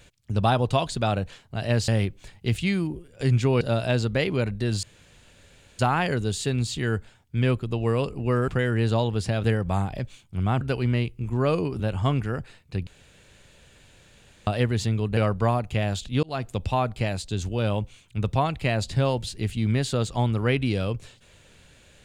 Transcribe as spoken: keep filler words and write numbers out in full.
The Bible talks about it as a, if you enjoy, uh, as a baby, what a desire the sincere milk of the world, word, prayer is all of us have thereby, and that we may grow that hunger to uh, every single day. Our broadcast, you'll like the podcast as well. And the podcast helps if you miss us on the radio.